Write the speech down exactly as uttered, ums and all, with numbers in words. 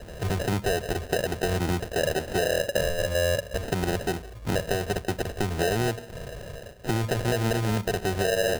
protože